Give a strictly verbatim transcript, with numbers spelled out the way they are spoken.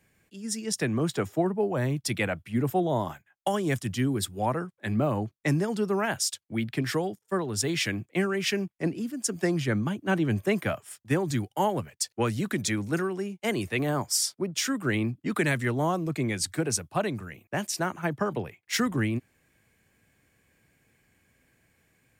Easiest and most affordable way to get a beautiful lawn. All you have to do is water and mow, and they'll do the rest. Weed control, fertilization, aeration, and even some things you might not even think of. They'll do all of it, while you can do literally anything else. With TruGreen, you can have your lawn looking as good as a putting green. That's not hyperbole. TruGreen